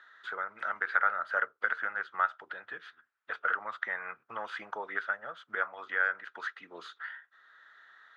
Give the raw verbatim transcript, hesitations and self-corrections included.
se van a empezar a lanzar versiones más potentes. Esperemos que en unos cinco o diez años veamos ya en dispositivos